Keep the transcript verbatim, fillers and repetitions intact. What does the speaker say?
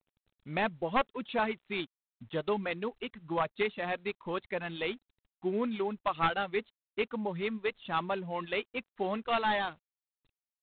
ਮੈਂ ਬਹੁਤ ਉਤਸ਼ਾਹਿਤ ਸੀ ਜਦੋਂ ਮੈਨੂੰ ਇੱਕ ਗੁਆਚੇ ਸ਼ਹਿਰ ਦੀ ਖੋਜ ਕਰਨ ਲਈ ਕੁਨ ਲੂਨ ਪਹਾੜਾਂ ਵਿੱਚ ਇੱਕ ਮੁਹਿੰਮ ਵਿੱਚ ਸ਼ਾਮਲ ਹੋਣ ਲਈ ਇੱਕ ਫੋਨ ਕਾਲ ਆਇਆ।